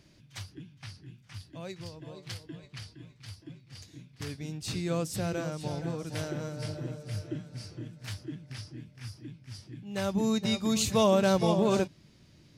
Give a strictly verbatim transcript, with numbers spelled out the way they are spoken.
آی بابا ببین چیا سرم آوردن، نبودی گوشوارم آورد.